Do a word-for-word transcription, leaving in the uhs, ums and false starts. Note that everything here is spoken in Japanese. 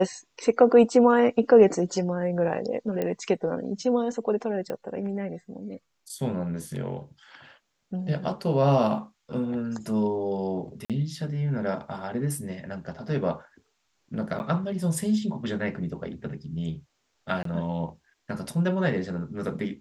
せっかくいちまん円、いっかげついちまん円ぐらいで乗れるチケットなのに、いちまん円そこで取られちゃったら意味ないですもんね。そうなんですよ。で、あうん。とは、うーんと、電車で言うなら、あ、あれですね。なんか、例えば、なんか、あんまりその先進国じゃない国とか行ったときに、あはい。の、なんかとんでもない電車乗って